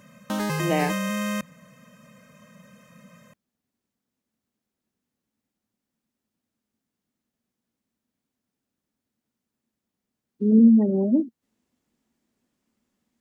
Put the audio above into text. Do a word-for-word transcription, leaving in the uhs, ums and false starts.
Né? Uhum.